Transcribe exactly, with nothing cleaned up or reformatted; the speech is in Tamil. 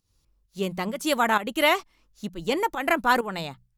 என் தங்கச்சிய வாடா அடிக்கிற? இப்ப என்ன பண்றேன் பாரு உன்னைய.